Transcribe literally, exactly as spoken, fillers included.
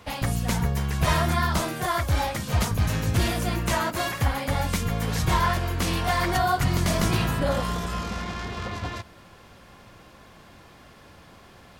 Gangster, Gauner und Verbrecher, wir sind da, wo keiner sieht. Wir schlagen die Ganoven in die Flucht.